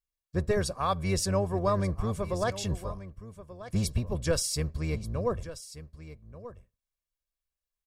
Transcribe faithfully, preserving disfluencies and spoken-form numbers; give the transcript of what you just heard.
that there's obvious and overwhelming proof of election fraud. These people just simply ignored it.